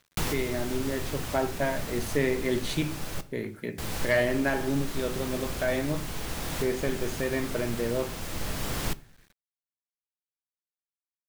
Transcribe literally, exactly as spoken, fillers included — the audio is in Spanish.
que a mí me ha hecho falta ese, el chip que, que traen algunos y otros no lo traemos, que es el de ser emprendedor.